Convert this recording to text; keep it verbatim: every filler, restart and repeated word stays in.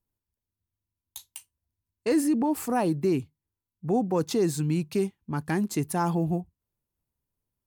Ezigbo Fraịde bụ ụbọchị ezumike maka ncheta ahụhụ.